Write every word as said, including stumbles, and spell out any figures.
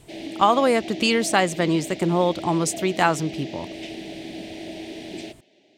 all the way up to theater-sized venues that can hold almost three thousand people.